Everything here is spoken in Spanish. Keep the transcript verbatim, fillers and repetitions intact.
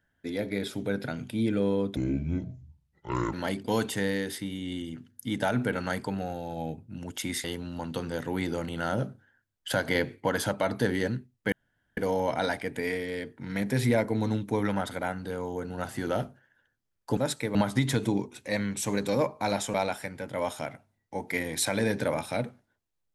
Diría que es súper tranquilo, Ujú. Eh, hay coches y, y tal, pero no hay como muchísimo, hay un montón de ruido ni nada. O sea que por esa parte bien, pero a la que te metes ya como en un pueblo más grande o en una ciudad, cosas que, como has dicho tú, em, sobre todo a las horas la gente a trabajar o que sale de trabajar.